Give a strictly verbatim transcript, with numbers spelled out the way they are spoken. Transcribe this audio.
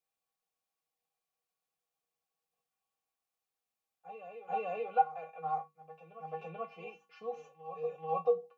ايوه ايوه لا انا انا بكلمك في ايه، شوف آه، الغضب